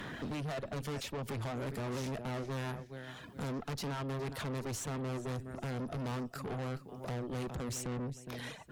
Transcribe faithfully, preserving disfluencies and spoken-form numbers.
We had a virtual vihara going uh, where um, Ajahn Amma would come every summer with um, a monk or a lay person,